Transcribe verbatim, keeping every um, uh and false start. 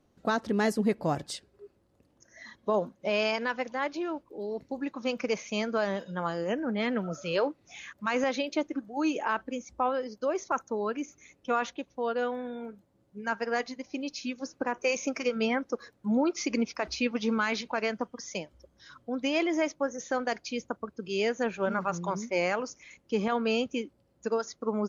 Quatro e mais um recorte. Bom, é, na verdade o, o público vem crescendo ano a ano, né, no museu, mas a gente atribui a principais dois fatores que eu acho que foram, na verdade, definitivos para ter esse incremento muito significativo de mais de quarenta por cento. Um deles é a exposição da artista portuguesa, Joana uhum. Vasconcelos, que realmente trouxe para o